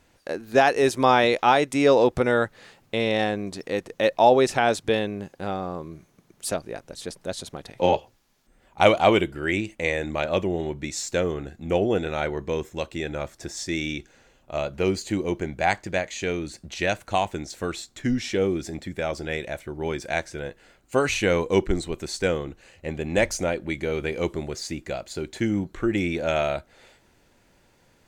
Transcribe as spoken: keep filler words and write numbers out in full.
that is my ideal opener, and it it always has been. Um, so yeah, that's just that's just my take. Oh, I, I would agree. And my other one would be Stone. Nolan and I were both lucky enough to see uh, those two open back-to-back shows. Jeff Coffin's first two shows in two thousand eight after Roy's accident. First show opens with a Stone, and the next night we go, they open with Seek Up. So two pretty, uh,